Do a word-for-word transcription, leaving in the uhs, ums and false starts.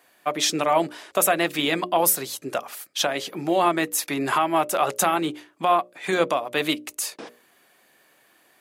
arabischen Raum, das eine W M ausrichten darf. Scheich Mohammed bin Hamad Al Thani war hörbar bewegt.